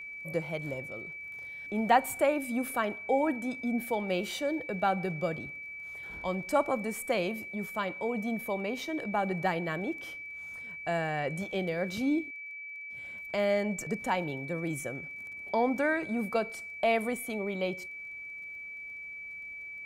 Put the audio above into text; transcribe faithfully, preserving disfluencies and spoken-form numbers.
the head level. In that stave, you find all the information about the body. On top of the stave, you find all the information about the dynamic, uh, the energy, and the timing, the rhythm. Under, you've got everything related